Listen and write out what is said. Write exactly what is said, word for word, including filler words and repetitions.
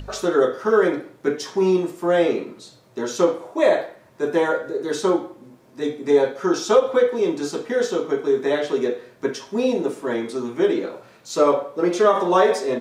that are occurring between frames. They're so quick that they're, they're so, they, they occur so quickly and disappear so quickly that they actually get between the frames of the video. So let me turn off the lights and